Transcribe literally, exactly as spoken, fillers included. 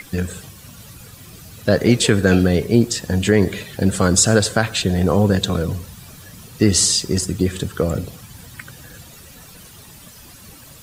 that each of them may eat and drink and find satisfaction in all their toil. This is the gift of God.